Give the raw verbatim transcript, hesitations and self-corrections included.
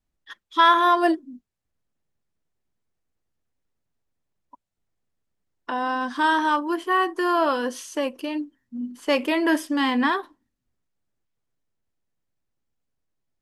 हाँ हाँ वो आ, हाँ हाँ वो शायद सेकंड सेकंड उसमें है ना।